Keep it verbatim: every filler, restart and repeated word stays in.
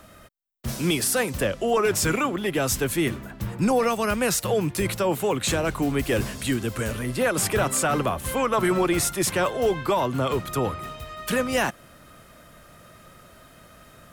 Missa inte årets roligaste film. Några av våra mest omtyckta och folkkära komiker bjuder på en rejäl skrattsalva full av humoristiska och galna upptåg. Premiär